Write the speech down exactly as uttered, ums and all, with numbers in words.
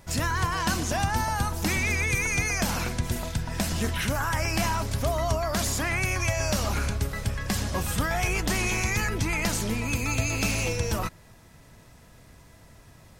Times of fear, you cry out for a savior, afraid the end is near.